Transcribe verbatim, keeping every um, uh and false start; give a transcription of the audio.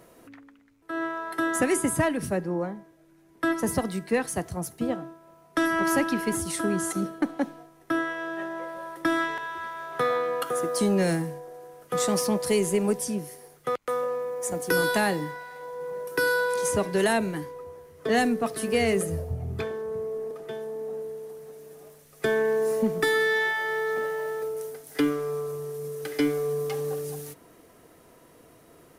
Vous savez, c'est ça le fado, hein. Ça sort du cœur, ça transpire. C'est pour ça qu'il fait si chaud ici. C'est une, une chanson très émotive, sentimentale, qui sort de l'âme, l'âme portugaise.